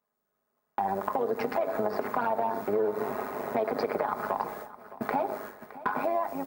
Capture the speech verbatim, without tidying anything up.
And of course, if you take from a supplier, you make a ticket out for. Okay? Here, here.